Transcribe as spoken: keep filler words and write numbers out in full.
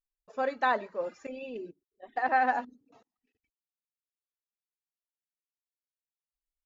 Foro italico, sì.